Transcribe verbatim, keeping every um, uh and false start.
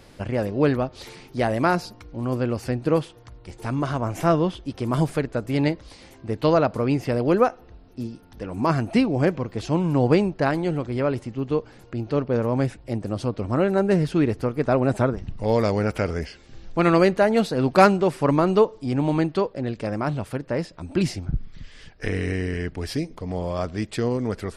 la Ría de Huelva, y además uno de los centros que están más avanzados y que más oferta tiene de toda la provincia de Huelva, y de los más antiguos, ¿eh? porque son noventa años lo que lleva el Instituto Pintor Pedro Gómez entre nosotros. Manuel Hernández es su director. ¿Qué tal? Buenas tardes. Hola, buenas tardes. Bueno, noventa años educando, formando, y en un momento en el que además la oferta es amplísima. Eh, pues sí, como has dicho, nuestro